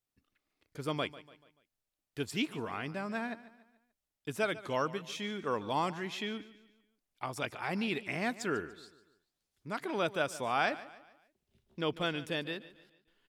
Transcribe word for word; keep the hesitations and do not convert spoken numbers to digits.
Because I'm like, does he grind down that? Is that a garbage chute or a laundry chute? I was like, I need answers. I'm not going to let that slide. No pun intended.